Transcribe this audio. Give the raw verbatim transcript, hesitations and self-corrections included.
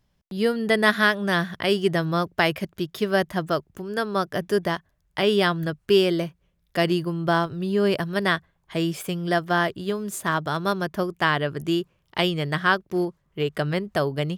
ꯌꯨꯝꯗ ꯅꯍꯥꯛꯅ ꯑꯩꯒꯤꯗꯃꯛ ꯄꯥꯏꯈꯠꯄꯤꯈꯤꯕ ꯊꯕꯛ ꯄꯨꯝꯅꯃꯛ ꯑꯗꯨꯗ ꯑꯩ ꯌꯥꯝꯅ ꯄꯦꯜꯂꯦ꯫ ꯀꯔꯤꯒꯨꯝꯕ ꯃꯤꯑꯣꯏ ꯑꯃꯅ ꯍꯩꯁꯤꯡꯂꯕ ꯌꯨꯝꯁꯥꯕ ꯑꯃ ꯃꯊꯧ ꯇꯥꯔꯕꯗꯤ ꯑꯩꯅ ꯅꯍꯥꯛꯄꯨ ꯔꯦꯀꯃꯦꯟ ꯇꯧꯒꯅꯤ꯫